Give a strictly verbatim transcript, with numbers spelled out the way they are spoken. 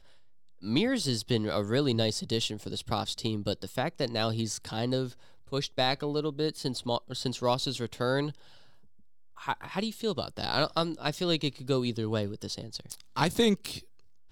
Mears has been a really nice addition for this Profs team, but the fact that now he's kind of pushed back a little bit since since Ross's return, how, how do you feel about that? I, I'm, I feel like it could go either way with this answer. I think